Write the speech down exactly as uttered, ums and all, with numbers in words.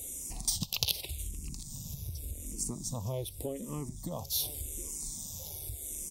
That's the highest point I've got.